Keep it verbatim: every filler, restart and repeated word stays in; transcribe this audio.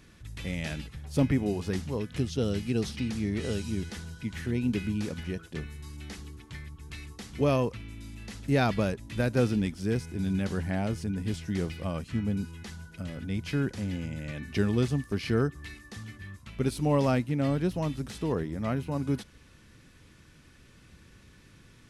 And some people will say, well, because, uh, you know, Steve, you're, uh, you're, you're trained to be objective. Well, yeah, but that doesn't exist, and it never has in the history of uh, human uh, nature and journalism, for sure. But it's more like, you know, I just want the story. You know, I just want a good